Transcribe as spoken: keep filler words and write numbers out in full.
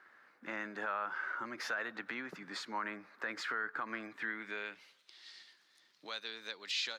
And uh, I'm excited to be with you this morning. Thanks for coming through the weather that would shut